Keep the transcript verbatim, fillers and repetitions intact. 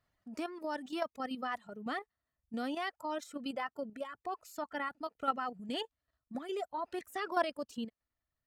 मध्यमवर्गीय परिवारहरूमा नयाँ कर सुविधाको व्यापक सकारात्मक प्रभाव हुने मैले अपेक्षा गरेको थिइनँ।